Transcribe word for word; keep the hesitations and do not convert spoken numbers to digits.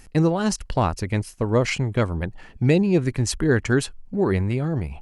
In the last plots against the Russian government, many of the conspirators were in the army.